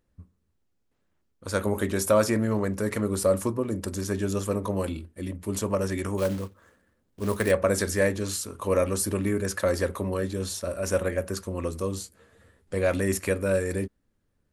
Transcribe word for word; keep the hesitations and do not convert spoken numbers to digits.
O sea, como que yo estaba así en mi momento de que me gustaba el fútbol, entonces ellos dos fueron como el, el impulso para seguir jugando. Uno quería parecerse a ellos, cobrar los tiros libres, cabecear como ellos, a- hacer regates como los dos, pegarle de izquierda, de derecha.